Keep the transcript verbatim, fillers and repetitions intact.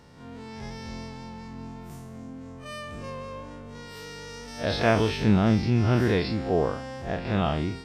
Established in nineteen eighty-four at Kenai,